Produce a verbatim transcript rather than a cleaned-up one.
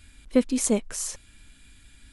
fifty-six,